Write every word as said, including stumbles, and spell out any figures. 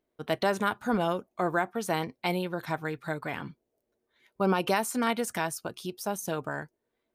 that does not promote or represent any recovery program. When my guests and I discuss what keeps us sober,